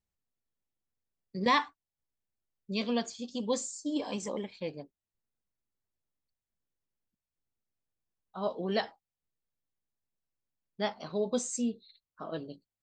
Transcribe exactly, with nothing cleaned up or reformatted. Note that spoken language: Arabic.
لا، يغلط فيكي. بصي عايزه اقول لك حاجه. اه ولا. لا هو بصي، هقول لك.